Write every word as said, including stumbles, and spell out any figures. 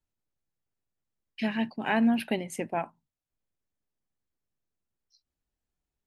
Caraco. Ah non, je connaissais pas.